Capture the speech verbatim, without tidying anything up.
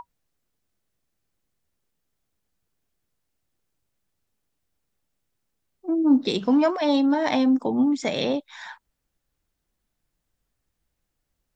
Ừ, chị cũng giống em á, em cũng sẽ